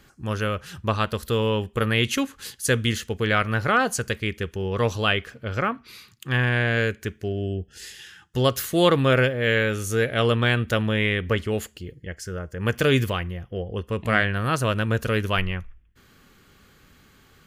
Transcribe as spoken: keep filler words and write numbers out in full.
Може, багато хто про неї чув. Це більш популярна гра, це такий, типу, роглайк гра. Е, типу, платформер е, з елементами бойовки, як сказати, Metroidvania. О, от правильна назва, не Metroidvania.